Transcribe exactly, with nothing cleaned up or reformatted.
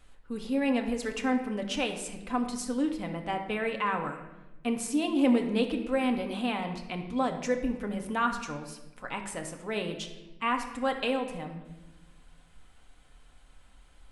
who, hearing of his return from the chase, had come to salute him at that very hour, and seeing him with naked brand in hand and blood dripping from his nostrils for excess of rage, asked what ailed him.